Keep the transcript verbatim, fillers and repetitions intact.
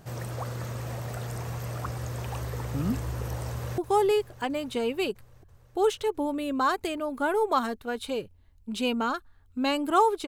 ભૌગોલિક અને જૈવિક પૃષ્ઠભૂમિમાં તેનું ઘણું મહત્ત્વ છે, જેમાં મેંગ્રોવ